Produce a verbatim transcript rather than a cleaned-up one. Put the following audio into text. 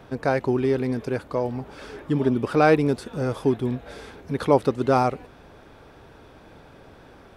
En kijken hoe leerlingen terechtkomen. Je moet in de begeleiding het uh, goed doen. En ik geloof dat we daar